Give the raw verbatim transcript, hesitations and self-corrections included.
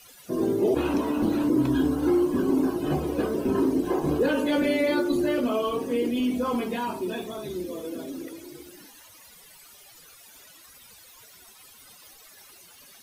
Jag ska be att stämma upp i vi som en gaffel. Nej, fan inte var det där.